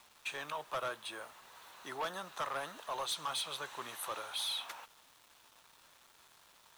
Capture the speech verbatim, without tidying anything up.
creixent al paratge i guanyen terreny a les masses de coníferes.